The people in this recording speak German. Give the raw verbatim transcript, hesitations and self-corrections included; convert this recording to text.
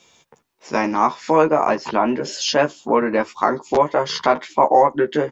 Sein Nachfolger als Landeschef wurde der Frankfurter Stadtverordnete